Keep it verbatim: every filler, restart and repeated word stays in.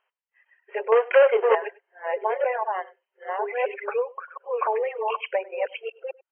The Buddhism, one by one, now has crook calling watch by their feet.